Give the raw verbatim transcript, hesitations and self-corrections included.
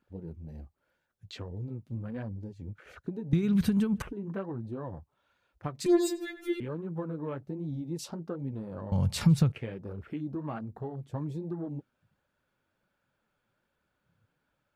버렸네요. 그렇죠. 오늘뿐만이 아닙니다 지금. 근데 내일부터는 좀 풀린다 그러죠. 박지원 연휴 보내고 갔더니 일이 산더미네요. 어, 참석해야 될 회의도 많고 점심도 못